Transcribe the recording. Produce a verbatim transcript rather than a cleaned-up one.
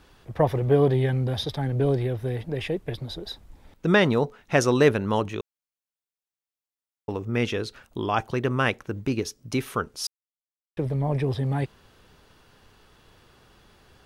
the profitability and the sustainability of their, their sheep businesses. The manual has eleven modules of measures likely to make the biggest difference. Of the modules in making